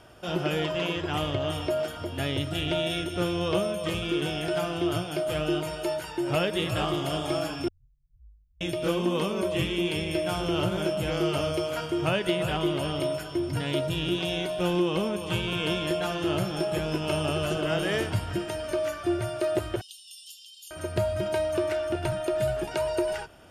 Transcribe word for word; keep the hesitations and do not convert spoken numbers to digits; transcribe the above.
हरना नहीं तो जीना क्या, हरना तो जीना क्या, हरना नहीं तो जीना क्या। अरे